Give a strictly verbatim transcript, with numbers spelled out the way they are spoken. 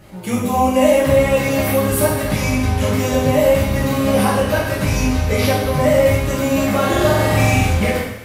क्यों तूने मेरी फुर्सत की, क्यों दिल में इतनी हरकत की, इश्क में इतनी बरकत की।